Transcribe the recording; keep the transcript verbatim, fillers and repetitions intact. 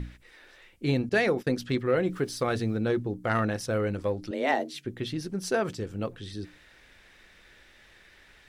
Ian Dale thinks people are only criticising the noble Baroness Owen of Old Liege because she's a Conservative and not because she's